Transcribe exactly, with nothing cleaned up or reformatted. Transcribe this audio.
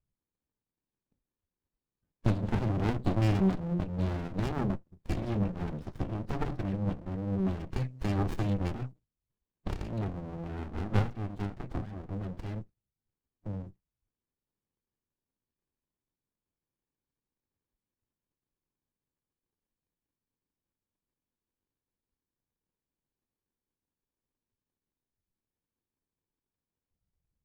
Thì chúng ta không nói chỉ nghe mình mình nếu mà kiểu như mình làm thực phẩm không tốt cho nên mình nên mà cái tiêu phi nữa để mình đỡ đỡ thêm cho cái cửa hàng của mình thêm. Ừ.